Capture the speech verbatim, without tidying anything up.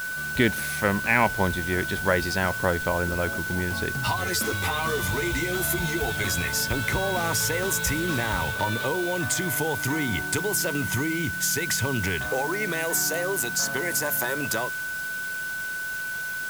good from our point of view. It just raises our profile in the local community. Harness the power of radio for your business and call our sales team now on oh one two four three, seven seven three, six hundred or email sales at spirit f m dot com.